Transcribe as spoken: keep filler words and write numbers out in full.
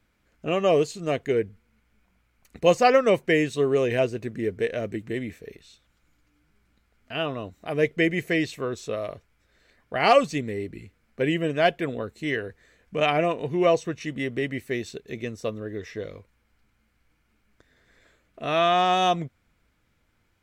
I don't know. This is not good. Plus, I don't know if Baszler really has it to be a, ba- a big baby face. I don't know. I like babyface versus uh, Rousey maybe, but even that didn't work here. But I don't. Who else would she be a babyface against on the regular show? Um,